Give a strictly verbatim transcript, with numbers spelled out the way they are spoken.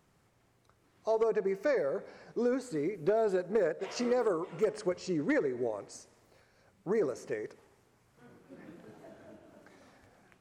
Although, to be fair, Lucy does admit that she never gets what she really wants, real estate.